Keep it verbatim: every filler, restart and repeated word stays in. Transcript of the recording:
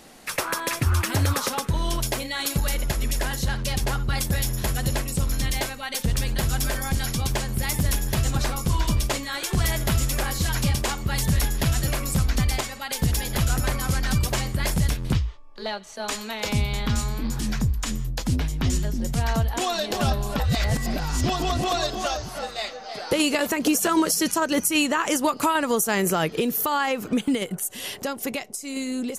Loud soul man, I'm endlessly proud of you. There you go. Thank you so much to Toddler T. That is what Carnival sounds like in five minutes. Don't forget to listen.